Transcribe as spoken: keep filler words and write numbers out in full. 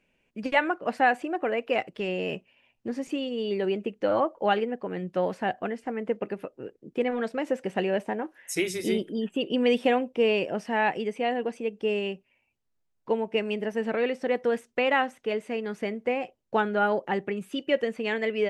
Y ya, me ac- o sea, sí me acordé que, que, no sé si lo vi en TikTok o alguien me comentó, o sea, honestamente, porque fue- tiene unos meses que salió esta, ¿no? Sí, sí, Y, sí. y sí, y me dijeron que, o sea, y decía algo así de que como que mientras desarrolla la historia tú esperas que él sea inocente cuando au- al principio te enseñaron el video